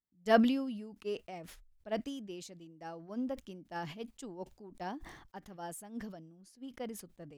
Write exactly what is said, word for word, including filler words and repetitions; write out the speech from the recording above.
W U K F ಪ್ರತಿ ದೇಶದಿಂದ ಒಂದಕ್ಕಿಂತ ಹೆಚ್ಚು ಒಕ್ಕೂಟ ಅಥವಾ ಸಂಘವನ್ನು ಸ್ವೀಕರಿಸುತ್ತದೆ.